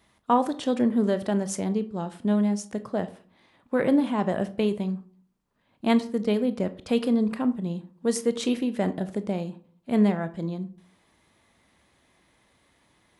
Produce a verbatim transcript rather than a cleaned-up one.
All the children who lived on the sandy bluff known as the Cliff were in the habit of bathing, and the daily dip taken in company was the chief event of the day, in their opinion.